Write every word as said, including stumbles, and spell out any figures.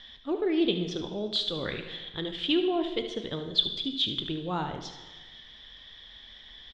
Overeating is an old story, and a few more fits of illness will teach you to be wise.